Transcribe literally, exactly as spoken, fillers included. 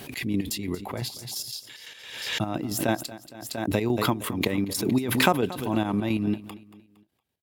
community requests uh, is that they all come from games that we have covered on our main